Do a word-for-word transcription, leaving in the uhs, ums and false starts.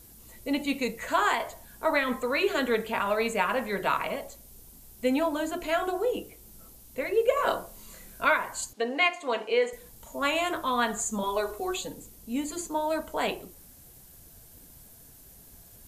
then if you could cut around three hundred calories out of your diet, then you'll lose a pound a week. There you go. All right, the next one is plan on smaller portions. Use a smaller plate.